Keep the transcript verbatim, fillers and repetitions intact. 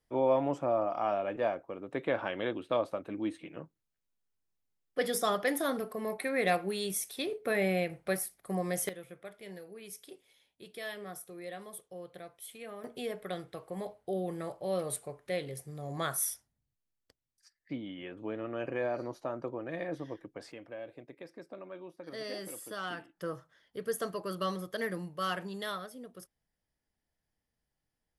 O vamos a, a dar allá. Acuérdate que a Jaime le gusta bastante el whisky, ¿no? Pues yo estaba pensando como que hubiera whisky, pues, pues como meseros repartiendo whisky y que además tuviéramos otra opción y de pronto como uno o dos cócteles, no más. Sí, es bueno no enredarnos tanto con eso, porque pues siempre va a haber gente que es que esto no me gusta, que no sé qué, pero pues sí. Exacto. Y pues tampoco vamos a tener un bar ni nada, sino pues